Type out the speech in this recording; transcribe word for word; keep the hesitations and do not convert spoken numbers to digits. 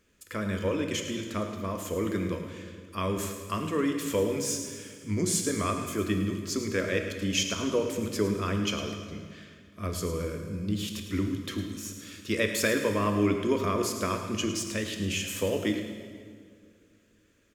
keine Rolle gespielt hat, war folgender. Auf Android-Phones musste man für die Nutzung der App die Standortfunktion einschalten, also äh, nicht Bluetooth. Die App selber war wohl durchaus datenschutztechnisch vorbildlich.